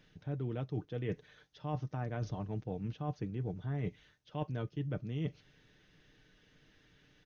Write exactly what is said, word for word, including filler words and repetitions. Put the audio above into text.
ถ้าดูแล้วถูกจริตชอบสไตล์การสอนของผมชอบสิ่งที่ผมให้ชอบแนวคิดแบบนี้